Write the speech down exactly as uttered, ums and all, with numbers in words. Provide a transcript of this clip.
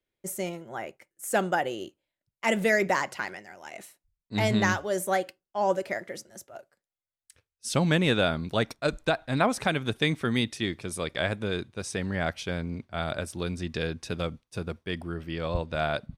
missing like somebody at a very bad time in their life. Mm-hmm. And that was like all the characters in this book. So many of them, like uh, that, and that was kind of the thing for me too, because like I had the the same reaction uh, as Lindsay did to the to the big reveal that